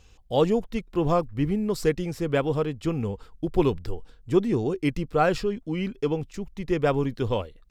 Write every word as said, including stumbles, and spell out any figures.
অযৌক্তিক প্রভাব বিভিন্ন সেটিংসে ব্যবহারের জন্য উপলব্ধ, যদিও এটি প্রায়শই উইল এবং চুক্তিতে ব্যবহৃত হয়।